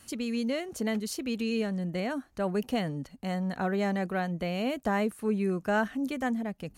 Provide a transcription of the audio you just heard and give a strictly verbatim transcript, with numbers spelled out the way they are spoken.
십이 위는 지난주 십일 위였는데요. The Weeknd and Ariana Grande의 Die For You가 한 계단 하락했고